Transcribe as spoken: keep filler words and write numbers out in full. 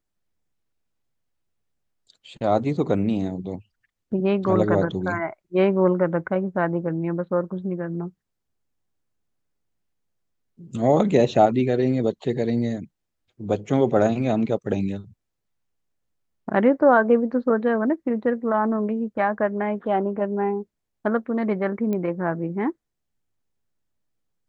शादी तो करनी है वो तो यही गोल अलग कर बात रखा होगी। है। यही गोल कर रखा है कि शादी करनी है, बस और कुछ नहीं करना। और क्या है, शादी करेंगे, बच्चे करेंगे, बच्चों को पढ़ाएंगे, हम क्या पढ़ेंगे अब। अरे तो आगे भी तो सोचा होगा ना, फ्यूचर प्लान होंगे कि क्या करना है क्या नहीं करना है। मतलब तूने रिजल्ट ही नहीं देखा अभी है।